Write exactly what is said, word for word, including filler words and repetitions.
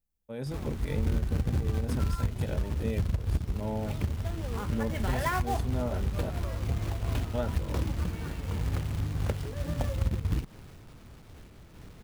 Todo eso porque hay una creo que hay unas amistades que realmente pues no, no, no es, no es una amistad. Bueno,